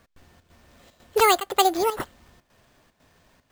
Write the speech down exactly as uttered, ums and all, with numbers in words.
Давай, как ты полюбила.